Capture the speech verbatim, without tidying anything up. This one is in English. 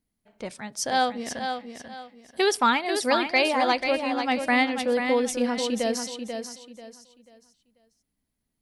different. So, yeah. so, yeah. so it was fine. It, it was, was really fine. great. Was really I liked great. working I with my friend. It was really cool to see how she does. She does. She does.